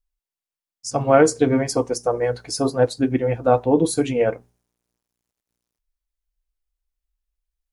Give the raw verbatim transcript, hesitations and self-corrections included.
Samuel escreveu em seu testamento que seus netos deveriam herdar todo o seu dinheiro.